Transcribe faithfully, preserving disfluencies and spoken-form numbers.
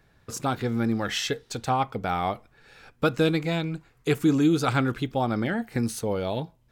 Let's not give them any more shit to talk about. But then again, if we lose one hundred people on American soil,